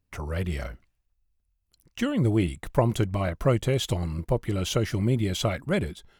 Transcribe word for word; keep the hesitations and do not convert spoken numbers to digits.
to radio. During the week, prompted by a protest on popular social media site Reddit,